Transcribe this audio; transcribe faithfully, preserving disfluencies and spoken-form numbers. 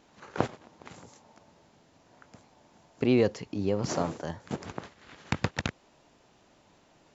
привет ева санта